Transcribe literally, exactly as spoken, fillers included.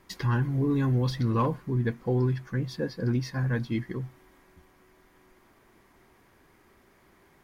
At this time, William was in love with the Polish princess Elisa Radziwiłł.